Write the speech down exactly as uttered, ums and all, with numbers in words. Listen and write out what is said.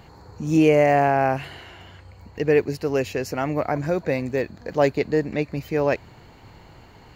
Yeah, but it was delicious, and I'm I'm hoping that like it didn't make me feel like